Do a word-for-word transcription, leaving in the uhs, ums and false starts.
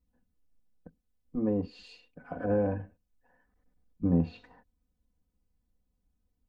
ماشي آه. ماشي.